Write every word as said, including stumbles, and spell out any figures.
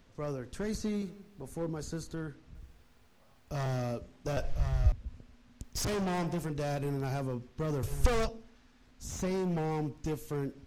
brother Tracy, before my sister. Uh, that uh, same mom, different dad, and then I have a brother Philip, same mom, different